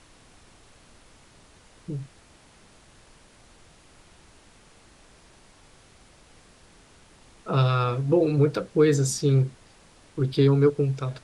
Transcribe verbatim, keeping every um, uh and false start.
Hum. Ah, bom, muita coisa, assim, porque o meu contato